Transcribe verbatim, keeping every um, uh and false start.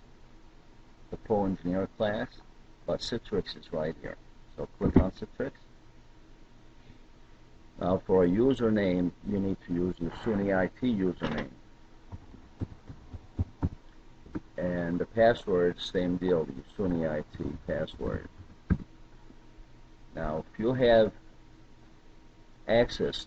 the Pro Engineer class, but Citrix is right here. So click on Citrix. Now for a username, you need to use your SUNY I T username. And the password, same deal, the SUNY I T password. Now if you have access